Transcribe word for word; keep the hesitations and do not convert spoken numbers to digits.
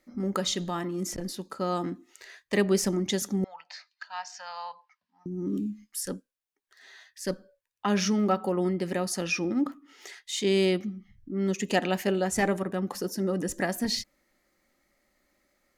munca și banii, în sensul că trebuie să muncesc mult ca să, să, să ajung acolo unde vreau să ajung. Și nu știu, chiar la fel, la seară vorbeam cu soțul meu despre asta și